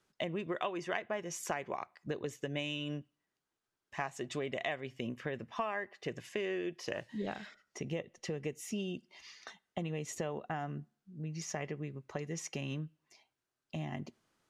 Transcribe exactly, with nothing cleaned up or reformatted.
and we were always right by the sidewalk that was the main passageway to everything, for the park, to the food, to yeah. to get to a good seat. Anyway, so um, we decided we would play this game, and